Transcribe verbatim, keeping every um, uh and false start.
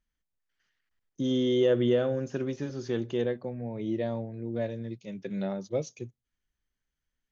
Y había un servicio social que era como ir a un lugar en el que entrenabas básquet.